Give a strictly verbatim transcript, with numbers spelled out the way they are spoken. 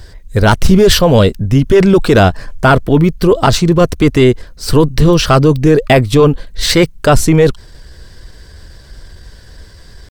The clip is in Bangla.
রাথীবের সময় দ্বীপের লোকেরা তাঁর পবিত্র আশীর্বাদ পেতে শ্রদ্ধেয় সাধকদের একজন শেখ কাসিমের